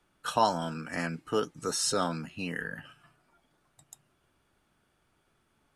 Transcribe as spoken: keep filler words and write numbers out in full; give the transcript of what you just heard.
column and put the sum here.